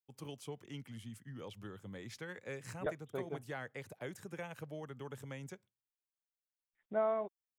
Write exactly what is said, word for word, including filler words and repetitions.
trots op, inclusief u als burgemeester. Uh, gaat ja, dit het komend zeker. jaar echt uitgedragen worden door de gemeente? Nou,